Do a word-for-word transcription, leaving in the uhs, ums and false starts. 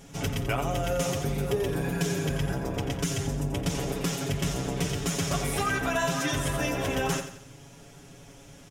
I'll be there. I'm sorry, but I'm just thinking of